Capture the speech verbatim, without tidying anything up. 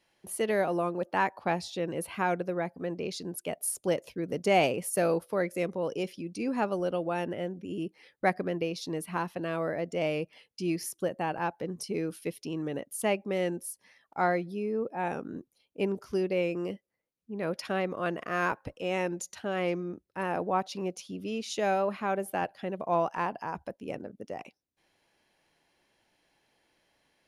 Consider along with that question is how do the recommendations get split through the day? So, for example, if you do have a little one and the recommendation is half an hour a day, do you split that up into fifteen minute segments? Are you um, including, you know, time on app and time uh, watching a T V show? How does that kind of all add up at the end of the day?